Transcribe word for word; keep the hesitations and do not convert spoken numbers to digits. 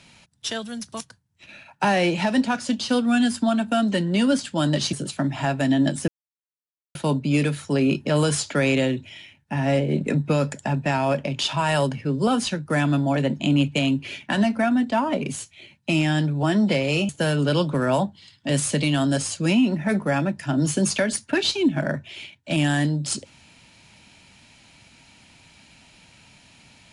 children's book? I Heaven Talks to Children is one of them. The newest one that she says from heaven, and it's a beautiful, beautifully illustrated uh, book about a child who loves her grandma more than anything, and then grandma dies. And one day, the little girl is sitting on the swing. Her grandma comes and starts pushing her. And